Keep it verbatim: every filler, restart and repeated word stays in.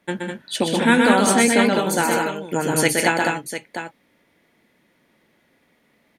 從香港西九龍站能直達